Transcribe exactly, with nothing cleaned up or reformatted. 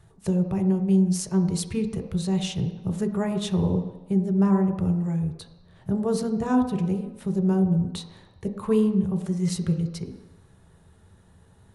though by no means undisputed possession of the Great Hall in the Marylebone Road, and was undoubtedly, for the moment, the queen of the disability.